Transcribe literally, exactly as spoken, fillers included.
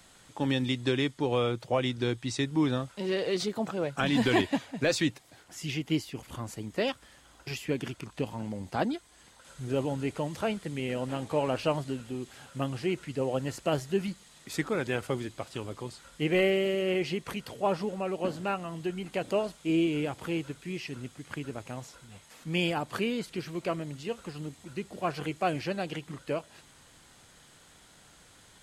Combien de litres de lait pour euh, trois litres de pissé de bouse, hein ? J'ai compris, ouais. Un litre de lait. La suite. Si j'étais sur France Inter, je suis agriculteur en montagne. Nous avons des contraintes, mais on a encore la chance de, de manger et puis d'avoir un espace de vie. C'est quoi la dernière fois que vous êtes parti en vacances ? Eh bien, j'ai pris trois jours malheureusement en deux mille quatorze et après, depuis, je n'ai plus pris de vacances. Mais après, ce que je veux quand même dire, que je ne découragerai pas un jeune agriculteur